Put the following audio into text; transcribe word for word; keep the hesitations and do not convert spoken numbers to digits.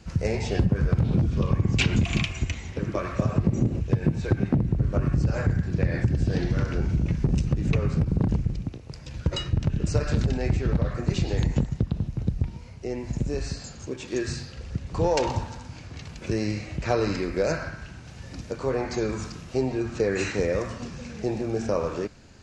ancient rhythm flowing through everybody's body, and certainly everybody desired to dance and sing rather than be frozen. But such is the nature of our conditioning in this, which is called the Kali Yuga, according to Hindu fairy tale, Hindu mythology.